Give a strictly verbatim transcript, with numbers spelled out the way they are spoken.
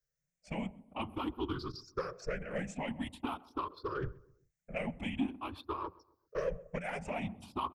So I'm thankful there's a stop sign there, right? So I reached that stop sign and I obeyed it. I stopped. Uh, but as I stopped